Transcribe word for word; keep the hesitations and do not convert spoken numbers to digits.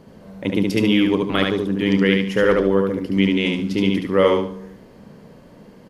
and continue what Michael's been doing, great charitable work in the community, and continue to grow